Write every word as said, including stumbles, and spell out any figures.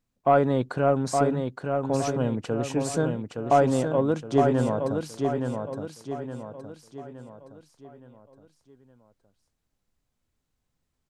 Aynayı kırar mısın? Aynayı kırar mısın? Konuşmaya mı çalışırsın? Aynayı alır, cebine mi atar? Cebine mi atar? Cebine mi atar? Cebine mi atar? Cebine mi atar? Cebine mi atar?